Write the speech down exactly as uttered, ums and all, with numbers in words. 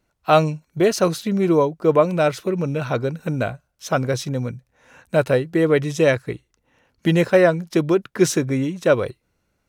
आं बे सावस्रि मिरुआव गोबां नार्सफोर मोन्नो हागोन होन्ना सानगासिनोमोन, नाथाय बेबायदि जायाखै। बिनिखाय आं जोबोद गोसो गैयै जाबाय।